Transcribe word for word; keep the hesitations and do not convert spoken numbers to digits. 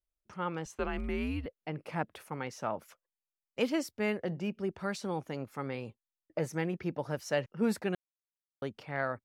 promise that I made and kept for myself. It has been a deeply personal thing for me. As many people have said, who's going to really care